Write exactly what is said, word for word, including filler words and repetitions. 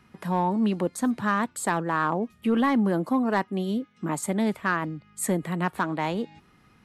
ท้องมีบทสัมภาษณ์สาวลาวอยู่หลายเมืองของรัฐนี้มาเสนอทานเชิญท่านรับฟังได้